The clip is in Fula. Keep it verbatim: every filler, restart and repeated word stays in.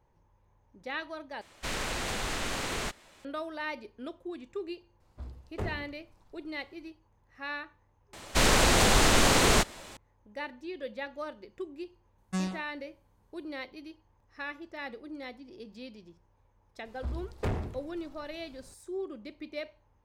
Jaagorgal ndowlaaji nokkuuji tugi hitaande ujunaaje ɗiɗi haa gardiiɗo jagorde tuggi hitaande ujunaaje ɗiɗi haa hitaande ujunaaje ɗiɗi e jeeɗiɗi. Caggal ɗum o woni horeejo suudu député